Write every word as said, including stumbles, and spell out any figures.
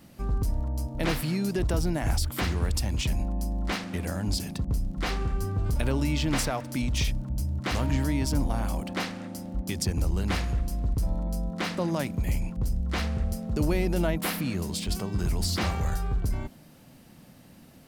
And a view that doesn't ask for your attention. It earns it. At Elysian South Beach, luxury isn't loud. It's in the linen, the lightning, the way the night feels just a little slower.